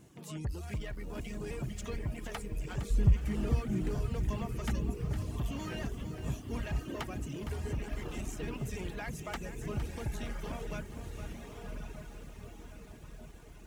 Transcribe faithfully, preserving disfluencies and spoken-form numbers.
Everybody which go university. And if you know, you don't know, come up for some. Too left, who like poverty? You don't really be the same thing. Like spaghetti, full of